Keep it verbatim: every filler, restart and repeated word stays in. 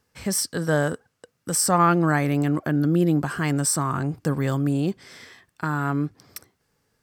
his the the songwriting and, and the meaning behind the song, The Real Me. Um,